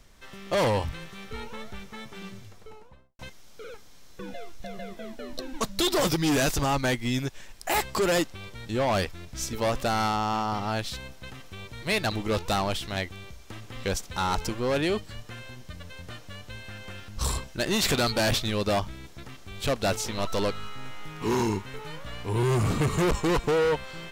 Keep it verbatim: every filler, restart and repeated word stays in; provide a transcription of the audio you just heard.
Oh! Tudod mi lett már megint? Ekkora egy... Jaj! Szivatás! Miért nem ugrottál most meg? Ezt átugorjuk. Ne, nincs kedvem beesni oda. Csapdát szimatolok.